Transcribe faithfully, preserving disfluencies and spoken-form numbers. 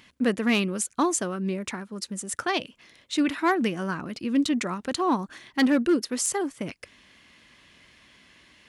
But the rain was also a mere trifle to Missus Clay. She would hardly allow it even to drop at all, and her boots were so thick.